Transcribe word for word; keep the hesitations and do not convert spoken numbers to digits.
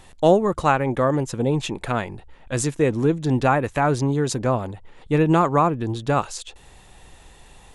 All were clad in garments of an ancient kind, as if they had lived and died a thousand years agone, yet had not rotted into dust.